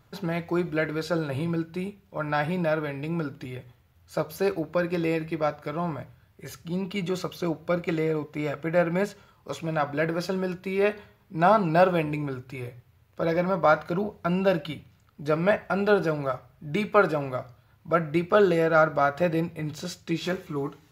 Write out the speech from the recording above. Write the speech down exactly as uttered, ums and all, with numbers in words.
इसमें कोई blood vessel नहीं मिलती और ना ही नर्व एंडिंग मिलती है। सबसे ऊपर के लेयर की बात कर रहा हूँ मैं, स्किन की जो सबसे ऊपर की लेयर होती है एपिडर्मिस, उसमें ना ब्लड वेसल मिलती है ना नर्व एंडिंग मिलती है। पर अगर मैं बात करूँ अंदर की, जब मैं अंदर जाऊँगा, डीपर जाऊँगा, बट डीपर लेयर आर बात है देन इंटरस्टिशियल फ्लूइड